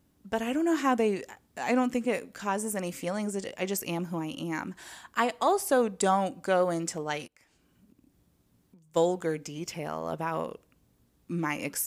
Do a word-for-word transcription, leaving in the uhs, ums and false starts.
but I don't know how they, I don't think it causes any feelings. I just am who I am. I also don't go into like vulgar detail about my experience.